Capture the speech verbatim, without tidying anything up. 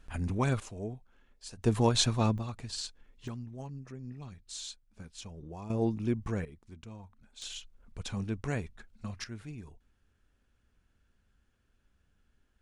"And wherefore," said the voice of our Bacchus, "yon wandering lights that so wildly break the darkness, but only break, not reveal?"